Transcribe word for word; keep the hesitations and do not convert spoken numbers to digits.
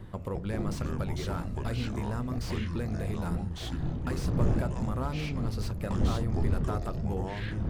Ang problema sa kapaligiran ay hindi lamang simpleng dahilan, ay sapagkat maraming mga sasakyan tayong pinatatakbo